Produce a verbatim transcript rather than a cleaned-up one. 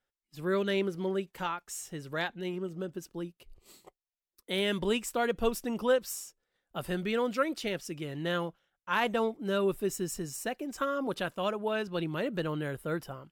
His real name is Malik Cox. His rap name is Memphis Bleek. And Bleek started posting clips of him being on Drink Champs again. Now, I don't know if this is his second time, which I thought it was, but he might have been on there a third time.